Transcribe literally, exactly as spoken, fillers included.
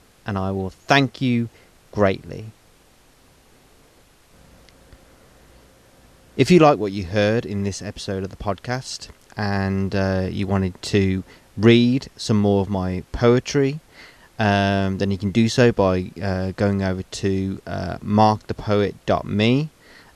and I will thank you greatly. If you like what you heard in this episode of the podcast and uh, you wanted to read some more of my poetry, um, then you can do so by uh, going over to uh, mark the poet dot me.